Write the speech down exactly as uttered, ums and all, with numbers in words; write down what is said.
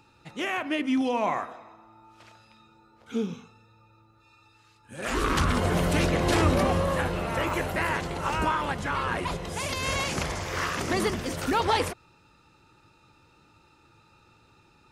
Yeah, maybe you are. Take it down! Take it back! Apologize! Prison is no place!